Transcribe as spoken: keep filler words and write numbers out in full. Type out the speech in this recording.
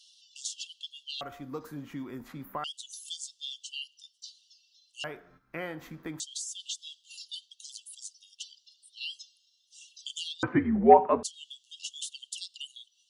She looks at you and she finds right, and she thinks you walk up